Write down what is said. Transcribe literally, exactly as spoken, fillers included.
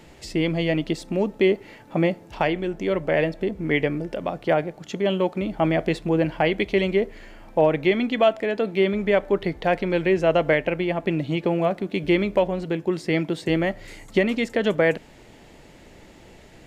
Same है, यानी कि स्मूथ पे हमें हाई मिलती है और बैलेंस पे मीडियम मिलता है। बाकी आगे कुछ भी अनलॉक नहीं, हम यहाँ पे स्मूथ एंड हाई पे खेलेंगे। और गेमिंग की बात करें तो गेमिंग भी आपको ठीक ठाक ही मिल रही है, ज़्यादा बेटर भी यहाँ पे नहीं कहूँगा, क्योंकि गेमिंग परफॉर्मेंस बिल्कुल सेम टू सेम है। यानी कि इसका जो बैटरी